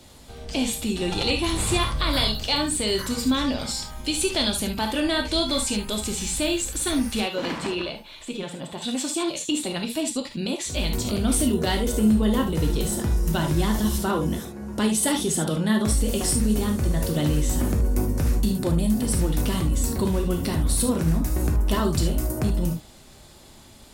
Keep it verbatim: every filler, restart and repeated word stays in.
Estilo y elegancia al alcance de tus manos. Visítanos en Patronato doscientos dieciséis, Santiago de Chile. Síguenos en nuestras redes sociales, Instagram y Facebook, MexEnche. Conoce lugares de inigualable belleza, variada fauna, paisajes adornados de exuberante naturaleza, imponentes volcanes como el volcán Osorno, Caulle y Punta